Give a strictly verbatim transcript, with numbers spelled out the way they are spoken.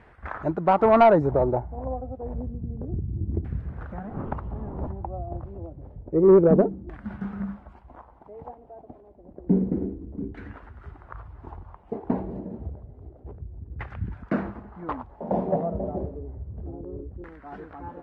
अन्त बाटो बना रहेछ त अलदा एक्लै बाटो